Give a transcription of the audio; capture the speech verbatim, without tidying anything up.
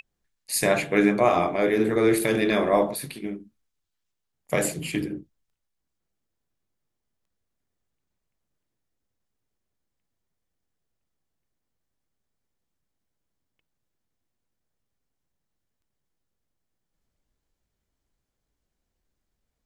Você acha, por exemplo, ah, a maioria dos jogadores está ali na Europa, isso aqui não faz sentido.